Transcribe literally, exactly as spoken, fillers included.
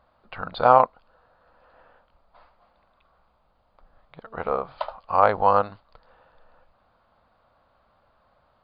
it turns out. Get rid of I one.